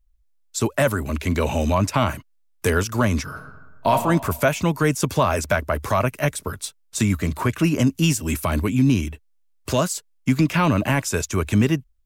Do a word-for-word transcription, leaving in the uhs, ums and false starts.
so everyone can go home on time. There's Grainger, offering professional-grade supplies backed by product experts so you can quickly and easily find what you need. Plus, you can count on access to a committed